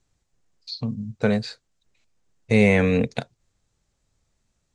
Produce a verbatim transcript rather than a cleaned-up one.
Son tres. Em,